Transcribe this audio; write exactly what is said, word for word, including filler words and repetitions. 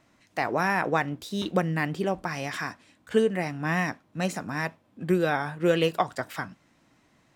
แต่ว่าวันที่วันนั้นที่เราไปอะค่ะคลื่นแรงมากไม่สามารถเรือเรือเล็กออกจากฝั่ง